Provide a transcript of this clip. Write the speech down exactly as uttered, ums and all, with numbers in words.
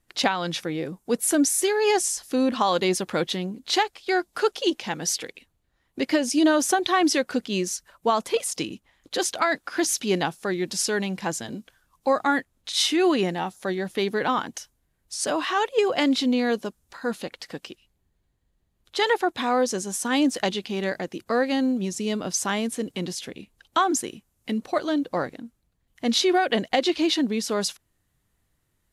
Challenge for you. With some serious food holidays approaching, check your cookie chemistry. Because, you know, sometimes your cookies, while tasty, just aren't crispy enough for your discerning cousin, or aren't chewy enough for your favorite aunt. So how do you engineer the perfect cookie? Jennifer Powers is a science educator at the Oregon Museum of Science and Industry, O M S I, in Portland, Oregon. And she wrote an education resource